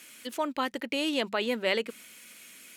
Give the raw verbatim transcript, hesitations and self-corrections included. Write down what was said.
cellphone பார்த்துக்கிட்டே என் பையன் வேலைக்கு